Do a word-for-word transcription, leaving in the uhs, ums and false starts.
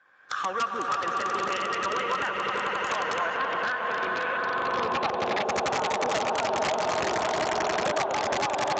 เขาระบุมาเป็นเซนติเมตรเลยนะเว้ยว่าแบบสองร้อยห้าสิบห้าเซนติเมตรคือก็แบบ